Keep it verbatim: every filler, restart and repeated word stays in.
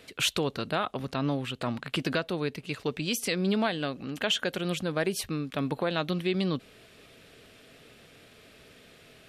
что-то, да, вот оно уже там, какие-то готовые такие хлопья. Есть минимально каши, которые нужно варить там буквально одну-две минуты.